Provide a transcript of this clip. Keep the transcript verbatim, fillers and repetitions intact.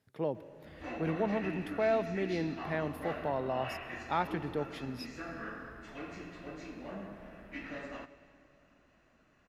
club. With a one hundred and twelve million pound football loss after deductions.